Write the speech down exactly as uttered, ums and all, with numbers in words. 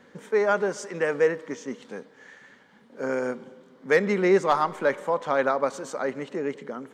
Pferdes in der Weltgeschichte. Äh, wenn die Leser haben, vielleicht Vorteile, aber es ist eigentlich nicht die richtige Antwort.